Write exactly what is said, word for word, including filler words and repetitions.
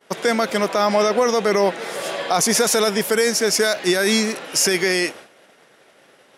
Los temas que no estábamos de acuerdo, pero así se hacen las diferencias y ahí se